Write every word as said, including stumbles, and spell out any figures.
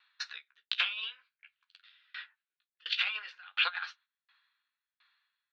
The chain, the chain is not plastic.